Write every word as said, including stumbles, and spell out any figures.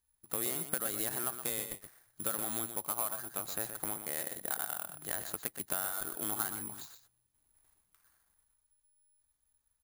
todo bien, pero hay días en los que duermo muy pocas horas, entonces como que ya, ya eso te quita unos ánimos.